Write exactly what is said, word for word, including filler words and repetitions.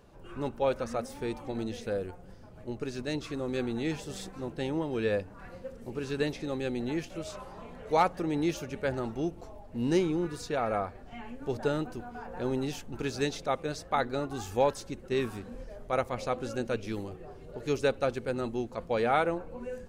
não pode estar satisfeito com o ministério. Um presidente que nomeia ministros não tem uma mulher. Um presidente que nomeia ministros, quatro ministros de Pernambuco, nenhum do Ceará. Portanto, é um, ministro, um presidente que está apenas pagando os votos que teve para afastar a presidenta Dilma. Porque os deputados de Pernambuco apoiaram,